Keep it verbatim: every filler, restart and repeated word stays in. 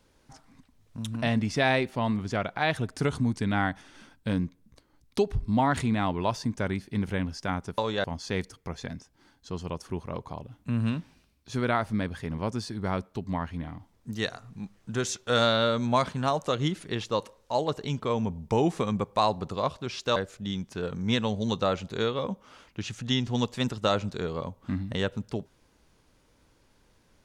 Mm-hmm. En die zei van, we zouden eigenlijk terug moeten naar een topmarginaal belastingtarief in de Verenigde Staten oh, ja. van zeventig procent. Zoals we dat vroeger ook hadden. Mm-hmm. Zullen we daar even mee beginnen? Wat is überhaupt topmarginaal? Ja, dus uh, marginaal tarief is dat al het inkomen boven een bepaald bedrag... dus stel je verdient uh, meer dan honderdduizend euro... dus je verdient honderdtwintigduizend euro. Mm-hmm. En je hebt een top